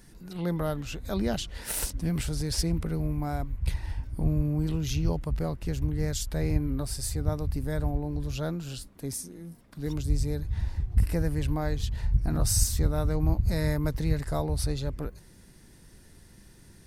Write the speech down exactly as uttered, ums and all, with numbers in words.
lembrarmos, aliás, devemos fazer sempre uma, um elogio ao papel que as mulheres têm na sociedade ou tiveram ao longo dos anos. Tem, podemos dizer que cada vez mais a nossa sociedade é, uma, é matriarcal, ou seja,